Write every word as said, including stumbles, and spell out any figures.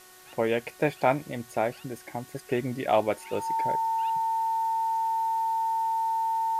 Projekte standen im Zeichen des Kampfes gegen die Arbeitslosigkeit.